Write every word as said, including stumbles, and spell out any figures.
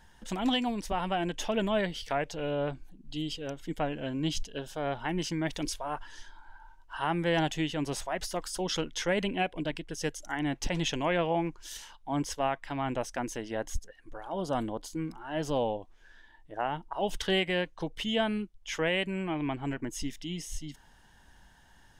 Von Anregungen, und zwar haben wir eine tolle Neuigkeit, äh, die ich äh, auf jeden Fall äh, nicht äh, verheimlichen möchte, und zwar haben wir natürlich unsere Swipestock Social Trading App, und da gibt es jetzt eine technische Neuerung, und zwar kann man das Ganze jetzt im Browser nutzen. Also ja, Aufträge kopieren, traden, also man handelt mit C F Ds,